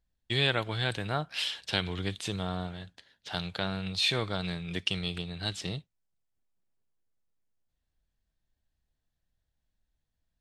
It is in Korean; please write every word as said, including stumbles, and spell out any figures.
기회라고 해야 되나? 잘 모르겠지만 잠깐 쉬어가는 느낌이기는 하지.